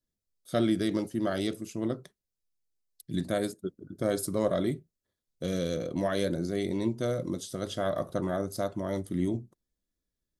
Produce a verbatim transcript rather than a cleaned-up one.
خلي دايما في معايير في شغلك اللي انت عايز انت عايز تدور عليه، آه، معينه، زي ان انت ما تشتغلش على اكتر من عدد ساعات معين في اليوم.